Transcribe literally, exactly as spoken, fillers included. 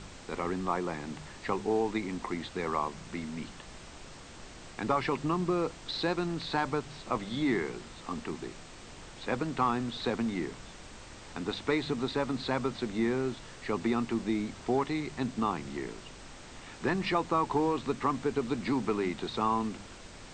that are in thy land, shall all the increase thereof be meat. And thou shalt number seven Sabbaths of years unto thee, seven times seven years. And the space of the seven Sabbaths of years shall be unto thee forty and nine years. Then shalt thou cause the trumpet of the Jubilee to sound,